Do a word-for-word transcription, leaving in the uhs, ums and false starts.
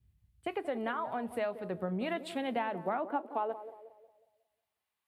Tickets are now on sale for the Bermuda Trinidad World Cup qualification.